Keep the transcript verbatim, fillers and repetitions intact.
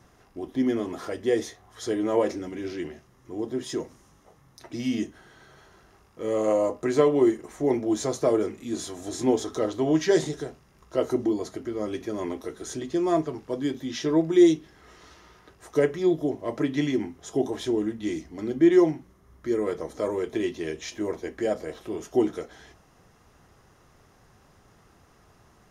вот именно находясь в соревновательном режиме. Ну вот и все. И э, призовой фонд будет составлен из взноса каждого участника, как и было с капитан-лейтенантом, как и с лейтенантом, по две тысячи рублей. В копилку определим, сколько всего людей мы наберем. Первое, там, второе, третье, четвертое, пятое, кто, сколько.